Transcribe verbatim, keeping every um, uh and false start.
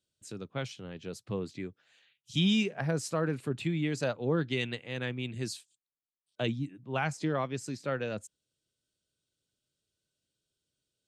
So the question I just posed you, he has started for two years at Oregon, and I mean his uh, last year obviously started at